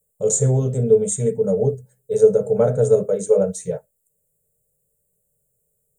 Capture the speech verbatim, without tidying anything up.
El seu últim domicili conegut és el de Comarques del País Valencià.